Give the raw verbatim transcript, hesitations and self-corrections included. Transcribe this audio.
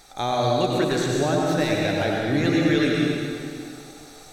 I'll look for this one thing that I really, really